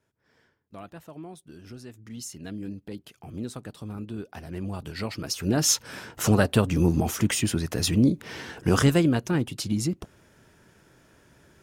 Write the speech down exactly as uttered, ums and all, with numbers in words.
Dans la performance de Joseph Beuys et Nam Yoon Paik en mille neuf cent quatre-vingt-deux à la mémoire de George Maciunas, fondateur du mouvement Fluxus aux États-Unis, le réveil matin est utilisé pour